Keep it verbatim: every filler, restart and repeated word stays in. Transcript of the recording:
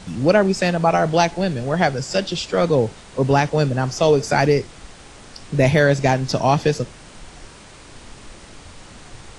what are we saying about our black women? We're having such a struggle with black women. I'm so excited that Harris got into office.